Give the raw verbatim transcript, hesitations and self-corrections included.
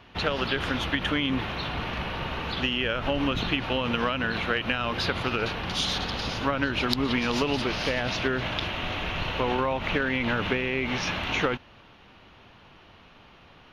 Tell the difference between the uh, homeless people and the runners right now, except for the runners are moving a little bit faster, but we're all carrying our bags, trudging.